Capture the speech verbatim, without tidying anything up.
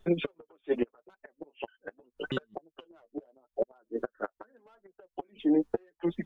And so the city, but not a book. I imagine the police in the